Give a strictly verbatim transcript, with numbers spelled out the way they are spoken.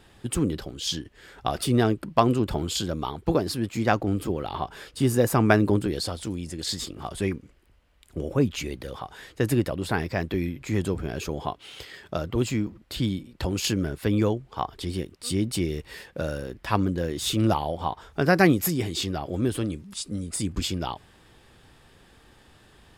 助你的同事啊，尽量帮助同事的忙，不管是不是居家工作啦哈，其实在上班工作也是要注意这个事情哈，所以我会觉得哈，在这个角度上来看，对于巨蟹座朋友来说哈，呃，多去替同事们分忧哈，解解解解呃他们的辛劳哈，呃，但但你自己很辛劳，我没有说你你自己不辛劳。